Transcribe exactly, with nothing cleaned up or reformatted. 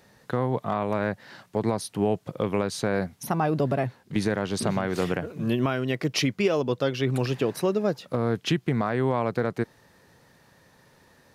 ale podľa stôp v lese sa majú dobre. Vyzerá, že sa majú dobre. Majú nejaké čipy alebo tak, že ich môžete odsledovať? Čipy majú, ale teda tie